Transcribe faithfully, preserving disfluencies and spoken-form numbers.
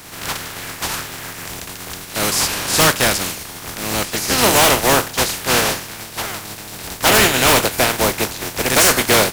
That was sarcasm. I don't know if you could... This is a lot of work just for... I don't even know what the fanboy gets you, but it better be good.